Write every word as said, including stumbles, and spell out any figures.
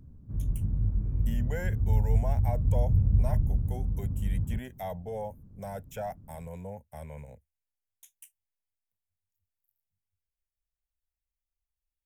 Igbe oroma atọ n'akụkụ okirikiri abụọ na-acha anụnụ anụnụ.